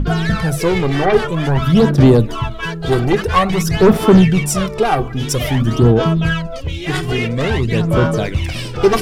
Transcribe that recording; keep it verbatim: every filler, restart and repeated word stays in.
die Person, die neu involviert wird, die nicht an das offene Beziehung glaubt, und so findet ja, ich will mehr in der Zeit sagen.